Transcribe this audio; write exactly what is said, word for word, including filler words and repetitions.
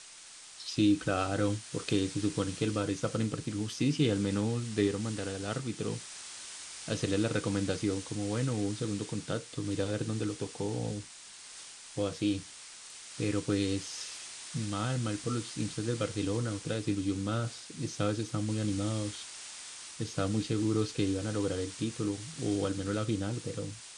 Sí, claro, porque se supone que el V A R está para impartir justicia y al menos debieron mandar al árbitro, hacerle la recomendación como, bueno, hubo un segundo contacto, mira a ver dónde lo tocó o, o así. Pero pues mal, mal por los hinchas del Barcelona, otra desilusión más. Esta vez estaban muy animados, estaban muy seguros que iban a lograr el título o al menos la final, pero